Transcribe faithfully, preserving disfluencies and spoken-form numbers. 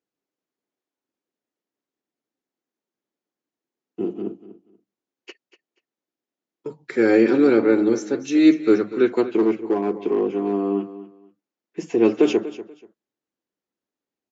Mh-mh, mh-mh. Okay, allora prendo questa Jeep, c'ho pure il quattro per quattro, c'ha questa in realtà c'ha